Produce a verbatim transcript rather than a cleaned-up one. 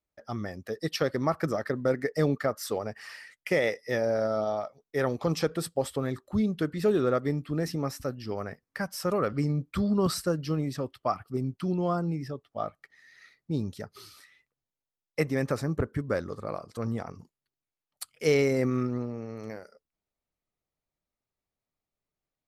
a mente, e cioè che Mark Zuckerberg è un cazzone, che eh, era un concetto esposto nel quinto episodio della ventunesima stagione. Cazzarola, ventuno stagioni di South Park, ventuno anni di South Park, minchia, e diventa sempre più bello tra l'altro ogni anno. E, mh,